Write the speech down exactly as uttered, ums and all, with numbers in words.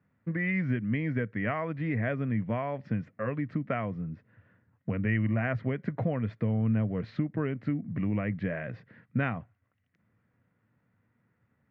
nineties, it means that theology hasn't evolved since early two thousands, when they last went to Cornerstone and were super into Blue Like Jazz. Now,